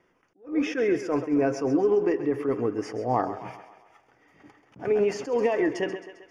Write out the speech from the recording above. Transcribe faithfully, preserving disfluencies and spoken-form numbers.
Let me show you something that's a little bit different with this alarm. I mean, you still got your typical